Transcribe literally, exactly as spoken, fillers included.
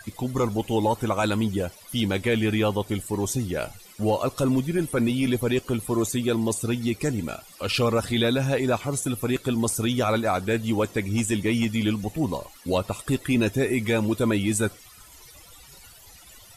كبرى البطولات العالمية في مجال رياضة الفروسية. وألقى المدير الفني لفريق الفروسية المصري كلمة أشار خلالها إلى حرص الفريق المصري على الإعداد والتجهيز الجيد للبطولة وتحقيق نتائج متميزة